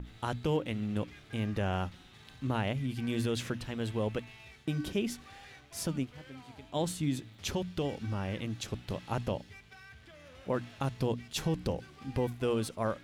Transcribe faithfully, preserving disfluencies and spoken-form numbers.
Atto and no, and uh, Mae. You can use those for time as well. But in case something happens, you can also use chotto mae and chotto atto. Or atto chotto. Both those are